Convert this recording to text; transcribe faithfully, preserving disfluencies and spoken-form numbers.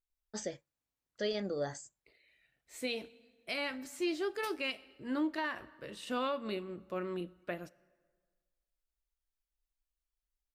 No sé, estoy en dudas. Sí, eh, sí, yo creo que nunca, yo mi- por mi per-